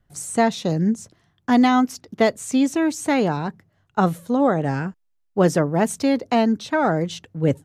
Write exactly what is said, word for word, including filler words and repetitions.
Sessions announced that Cesar Sayoc of Florida was arrested and charged with